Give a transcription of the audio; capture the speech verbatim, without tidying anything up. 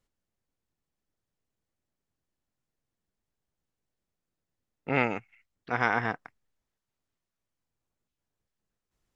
อืมอ่าฮะอ่าฮะ